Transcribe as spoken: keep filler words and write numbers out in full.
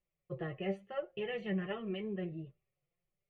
Tota aquesta era generalment de lli.